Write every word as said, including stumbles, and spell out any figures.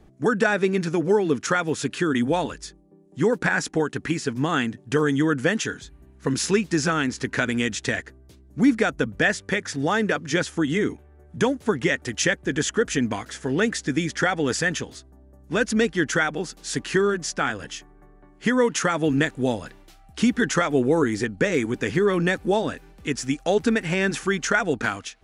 We're diving into the world of travel security wallets, your passport to peace of mind during your adventures. From sleek designs to cutting-edge tech, we've got the best picks lined up just for you. Don't forget to check the description box for links to these travel essentials. Let's make your travels secure and stylish. Hero Travel Neck Wallet. Keep your travel worries at bay with the Hero Neck Wallet. It's the ultimate hands-free travel pouch